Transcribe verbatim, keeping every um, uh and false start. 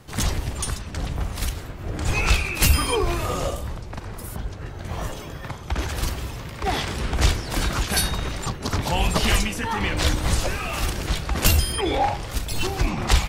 本気を見せてみろ。